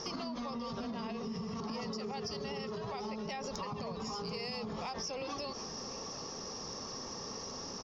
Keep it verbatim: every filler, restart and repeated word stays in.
ținut modul penal. E ceva ce ne afectează pe toți. E absolut un